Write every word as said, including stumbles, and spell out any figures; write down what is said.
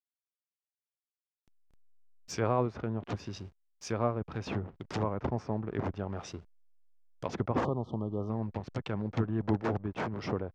C'est rare de se réunir tous ici. C'est rare et précieux de pouvoir être ensemble et vous dire merci. Parce que parfois dans son magasin, on ne pense pas qu'à Montpellier, Beaubourg, Béthune ou Cholet.